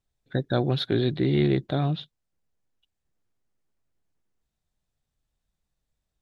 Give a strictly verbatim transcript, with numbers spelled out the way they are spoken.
Afetar algumas coisas dele e tal.